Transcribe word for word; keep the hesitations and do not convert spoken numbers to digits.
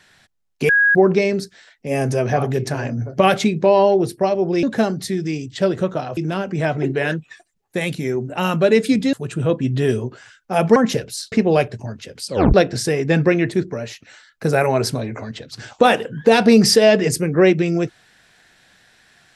board games and uh, have a good time. Bocce ball was probably come to the chili cook-off. It not be happening, Ben. Thank you. Um, but if you do, which we hope you do, uh, corn chips. People like the corn chips. So I'd like to say, then bring your toothbrush because I don't want to smell your corn chips. But that being said, it's been great being with you.